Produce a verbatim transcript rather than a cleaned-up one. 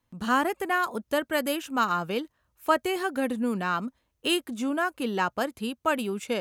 ભારતના ઉત્તર પ્રદેશમાં આવેલ ફતેહગઢનું નામ એક જૂના કિલ્લા પરથી પડ્યું છે.